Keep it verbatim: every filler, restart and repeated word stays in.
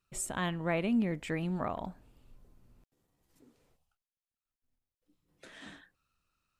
on writing your dream role?